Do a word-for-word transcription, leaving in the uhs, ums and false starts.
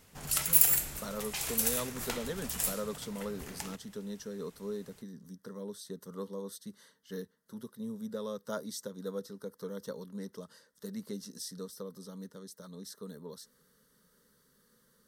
Paradoxom je, alebo teda neviem, či paradoxom, ale značí to niečo aj o tvojej takej vytrvalosti a tvrdohlavosti, že túto knihu vydala tá istá vydavateľka, ktorá ťa odmietla. Vtedy, keď si dostala to zamietavé stanovisko, nebola si...